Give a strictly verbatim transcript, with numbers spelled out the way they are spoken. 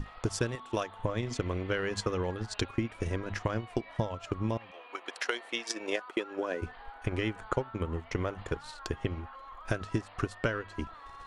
The Senate likewise, among various other honours, decreed for him a triumphal arch of marble with trophies in the Appian Way, and gave the cognomen of Germanicus to him and his prosperity.